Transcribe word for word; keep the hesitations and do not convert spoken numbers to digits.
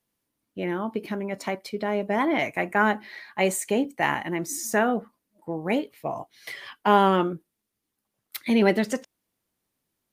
you know, becoming a type two diabetic. I got, I escaped that, and I'm so grateful. Um, anyway, there's a